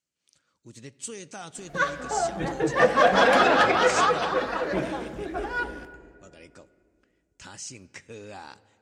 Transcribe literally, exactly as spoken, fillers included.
有一个最大最大一个小的，我跟你讲，他姓柯啊，